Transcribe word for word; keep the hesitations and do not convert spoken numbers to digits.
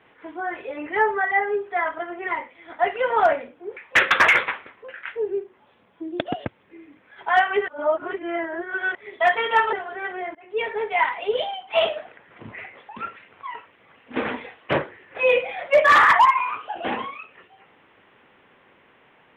Soy el gran malabarista profesional. ¡Aquí voy! Ahora me salgo. La teta para ponerme de aquí hasta allá. ¡Y!